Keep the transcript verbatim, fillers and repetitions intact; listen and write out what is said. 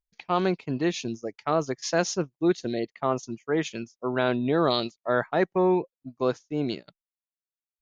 common conditions that cause excessive glutamate concentrations around neurons are hypoglycemia.